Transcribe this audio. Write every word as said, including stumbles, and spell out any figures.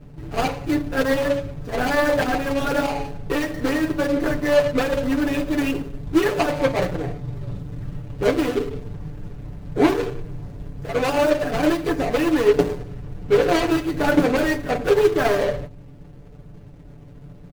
आपकी तरह चलाया जाने वाला एक बेद बन करके मेरे जीवन एक नहीं, ये बात को परखना है। क्योंकि उन दरबार चलाने के समय में मेरा होने के कारण हमारे कर्तव्य क्या है,